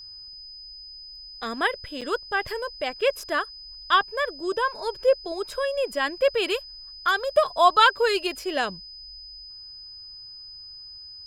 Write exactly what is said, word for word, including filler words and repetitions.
আমার ফেরত পাঠানো প্যাকেজটা আপনার গুদাম অবধি পৌঁছয়নি জানতে পেরে আমি তো অবাক হয়ে গেছিলাম!